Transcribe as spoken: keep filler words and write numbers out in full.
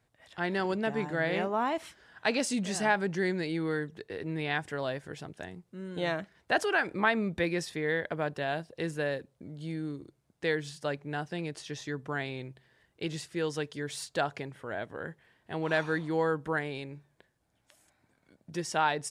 I know. Wouldn't that be great? Real life? I guess you just yeah. have a dream that you were in the afterlife or something. Mm. Yeah. That's what I'm, my biggest fear about death is that you, there's like nothing. It's just your brain. It just feels like you're stuck in forever. And whatever your brain decides